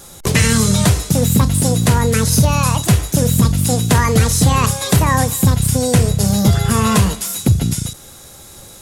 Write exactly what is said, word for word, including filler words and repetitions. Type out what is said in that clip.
Too sexy for my shirt, too sexy for my shirt, so sexy it hurts.